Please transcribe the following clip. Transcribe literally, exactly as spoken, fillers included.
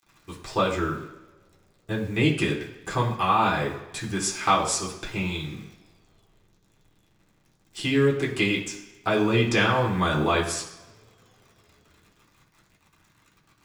of pleasure, and naked come I to this house of pain. Here at the gate I lay down my life's